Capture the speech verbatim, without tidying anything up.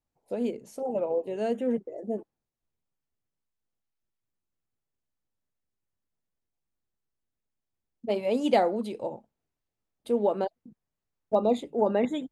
所以算了吧，我觉得就是缘分。美元一点五九，就我们我们是我们是